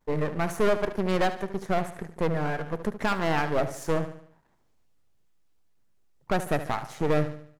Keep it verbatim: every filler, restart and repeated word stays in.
Eh, ma solo perché mi hai detto che c'era scritto Nervo. Tocca a me adesso. Questo è facile.